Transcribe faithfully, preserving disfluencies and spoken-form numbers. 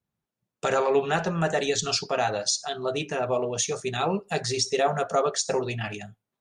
Per a l'alumnat amb matèries no superades en la dita avaluació final existirà una prova extraordinària.